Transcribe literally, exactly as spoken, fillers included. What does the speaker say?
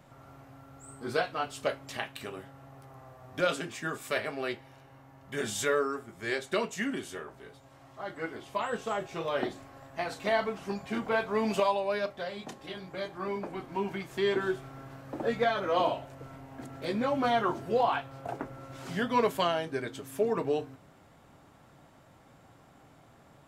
Is that not spectacular? Doesn't your family deserve this? Don't you deserve this? My goodness, Fireside Chalets has cabins from two bedrooms all the way up to eight, ten bedrooms with movie theaters. They got it all. And no matter what, you're going to find that it's affordable